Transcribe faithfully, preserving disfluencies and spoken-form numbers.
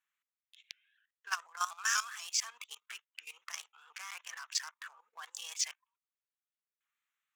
流浪貓喺新田碧苑第五街嘅垃圾桶搵野食